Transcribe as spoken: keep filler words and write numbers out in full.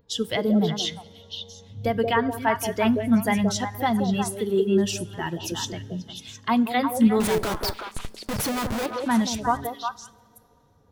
schuf er den Menschen. Der begann, frei zu denken und seinen Schöpfer in die nächstgelegene Schublade zu stecken. Ein grenzenloser Gott, wird zum Objekt meines Spottes.